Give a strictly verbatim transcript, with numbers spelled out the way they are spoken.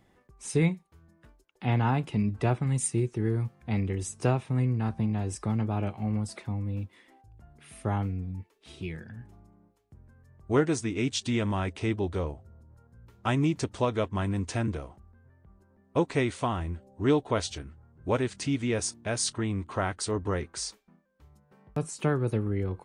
See? And I can definitely see through, and there's definitely nothing that is going about to almost kill me from here. Where does the H D M I cable go? I need to plug up my Nintendo. Okay, fine, real question. What if T V's screen cracks or breaks? Let's start with a real